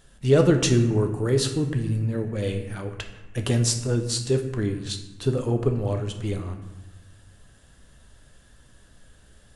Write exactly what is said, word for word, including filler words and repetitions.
The other two were gracefully beating their way out against the stiff breeze to the open waters beyond.